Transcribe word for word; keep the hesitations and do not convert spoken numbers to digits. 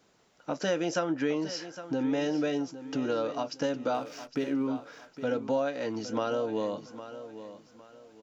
After having some drinks, the man went to the upstairs bedroom where the boy and his mother were.